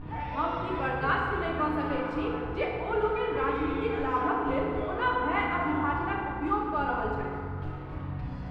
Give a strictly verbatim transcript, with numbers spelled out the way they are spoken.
हम की बर्दाश्त नहीं कर सकै छी जे ओ लोग राजनीतिक लाभक लेल ओना भय आ विभाजनक उपयोग कर रहल छथि।